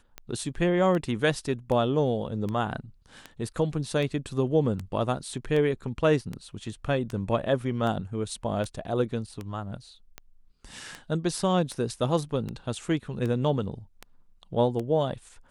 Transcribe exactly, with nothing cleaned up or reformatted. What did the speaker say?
The superiority vested by law in the man is compensated to the woman by that superior complaisance which is paid them by every man who aspires to elegance of manners. And besides this, the husband has frequently the nominal, while the wife